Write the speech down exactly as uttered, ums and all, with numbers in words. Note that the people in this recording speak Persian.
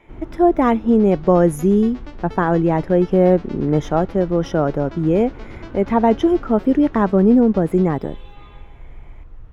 حتی در حین بازی و فعالیت‌هایی که نشاط و شادابیه توجه کافی روی قوانین اون بازی نداره.